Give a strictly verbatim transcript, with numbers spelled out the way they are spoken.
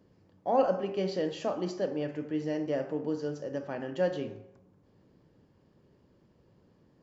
All applications shortlisted may have to present their proposals at the final judging